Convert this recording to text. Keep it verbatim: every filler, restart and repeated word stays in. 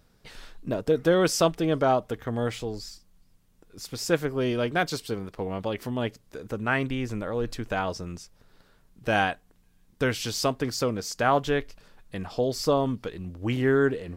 No, there there was something about the commercials, specifically, like not just specifically the Pokemon, but like from like the, the nineties and the early two thousands, that there's just something so nostalgic and wholesome, but and weird and